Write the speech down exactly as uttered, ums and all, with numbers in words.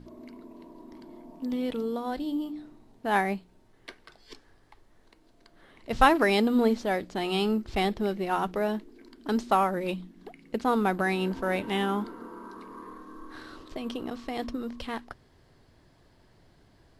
Little Lottie. Sorry. If I randomly start singing Phantom of the Opera, I'm sorry. It's on my brain for right now. I'm thinking of Phantom of Cap.